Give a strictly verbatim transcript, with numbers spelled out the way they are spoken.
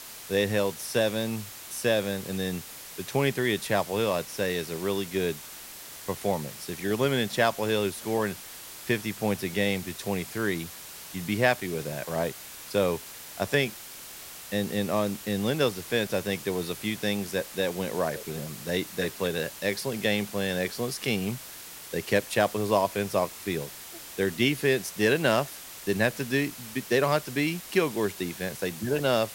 They held seven, seven, and then the twenty-three at Chapel Hill, I'd say, is a really good performance. If you're limiting Chapel Hill, who's scoring fifty points a game, to twenty-three, you'd be happy with that, right? So I think, and, and on in Lindale's defense, I think there was a few things that, that went right for them. They they played an excellent game plan, excellent scheme. They kept Chapel Hill's offense off the field. Their defense did enough. Didn't have to do. They don't have to be Kilgore's defense. They did enough